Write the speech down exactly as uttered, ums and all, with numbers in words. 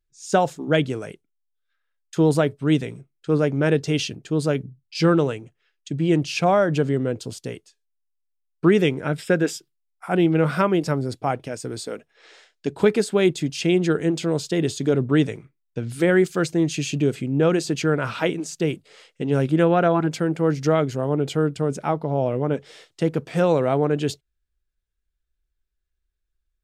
self-regulate. Tools like breathing, tools like meditation, tools like journaling to be in charge of your mental state. Breathing, I've said this, I don't even know how many times in this podcast episode. The quickest way to change your internal state is to go to breathing. The very first thing that you should do, if you notice that you're in a heightened state and you're like, you know what, I want to turn towards drugs, or I want to turn towards alcohol, or I want to take a pill, or I want to just